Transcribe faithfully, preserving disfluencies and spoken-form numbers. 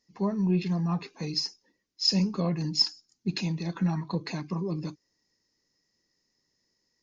Important regional marketplace, Saint Gaudens became the economical capital of the